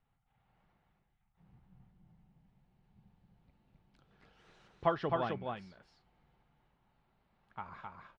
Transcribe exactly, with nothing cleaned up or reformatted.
Partial, Partial blindness. blindness. Aha.